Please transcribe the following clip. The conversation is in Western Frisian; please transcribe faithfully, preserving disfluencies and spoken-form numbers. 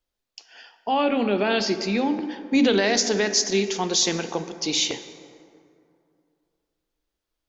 Ofrûne woansdeitejûn wie de lêste wedstriid fan de simmerkompetysje.